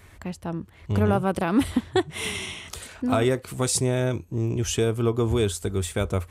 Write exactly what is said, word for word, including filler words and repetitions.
jakaś tam królowa mhm. dramy. No. A jak właśnie już się wylogowujesz z tego świata, w